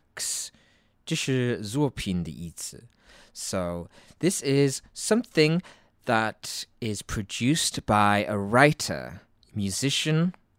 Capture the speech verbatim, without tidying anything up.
x 就是作品的意思。So this is something that is produced by a writer, musician,